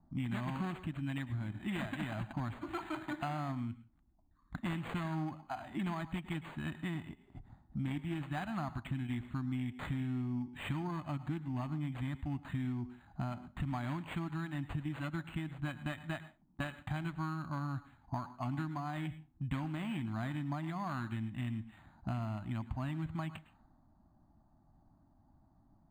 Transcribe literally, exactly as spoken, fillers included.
You know, the close kids in the neighborhood. Yeah, yeah, of course. Um, and so, uh, you know, I think it's uh, it, maybe is that an opportunity for me to show a, a good, loving example to uh, to my own children and to these other kids that that that, that kind of are, are are under my domain, right, in my yard, and and uh, you know, playing with my